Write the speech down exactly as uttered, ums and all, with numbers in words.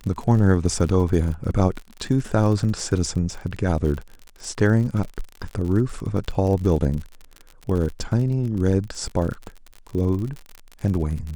the corner of the Sadovia, about two thousand citizens had gathered, staring up at the roof of a tall building, where a tiny red spark glowed and waned.